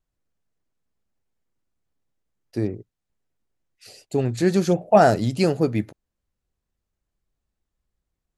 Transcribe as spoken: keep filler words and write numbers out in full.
对，总之就是换一定会比